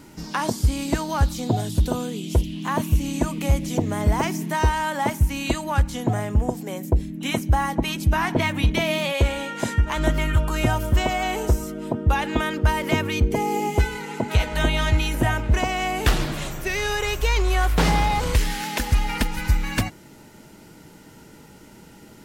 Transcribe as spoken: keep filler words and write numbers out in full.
I see you watching my stories. I see you gauging my lifestyle. I see you watching my movements. This bad bitch bad every day. I know they look at your face. Bad man bad every day. Get on your knees and pray. Till you regain your faith.